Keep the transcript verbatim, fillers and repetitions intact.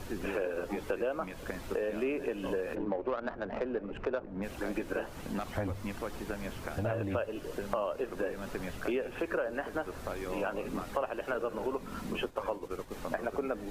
السلامة للموضوع ان احنا نحل المشكلة من جذرها. اه ازاي؟ هي الفكرة ان احنا يعني المصطلح اللي احنا نقدر نقوله مش التخلص، احنا كنا